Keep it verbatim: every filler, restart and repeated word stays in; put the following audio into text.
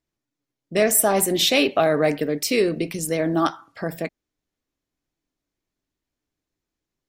Their size and shape are irregular too because they are not perfect.